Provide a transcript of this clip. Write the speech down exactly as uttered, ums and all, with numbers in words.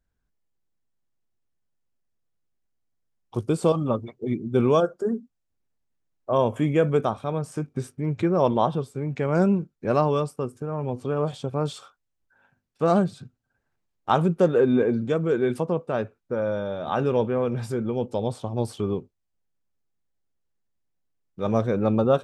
كنت لسه اقول لك دلوقتي. اه، في جاب بتاع خمس ست سنين كده ولا عشر سنين كمان، يا لهوي يا اسطى السينما المصريه وحشه فشخ فشخ. عارف انت ال- ال- الجاب الفتره بتاعت آه، علي ربيع والناس اللي هم بتوع مسرح مصر دول، لما لما دخل